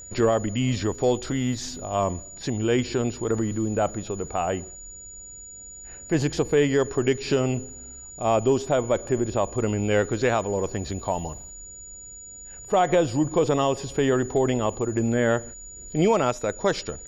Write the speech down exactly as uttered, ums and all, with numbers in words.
your R B Ds, your fault trees, um, simulations, whatever you do in that piece of the pie. Physics of failure, prediction, uh, those type of activities, I'll put them in there because they have a lot of things in common. FRACAS, root cause analysis, failure reporting, I'll put it in there. And you want to ask that question.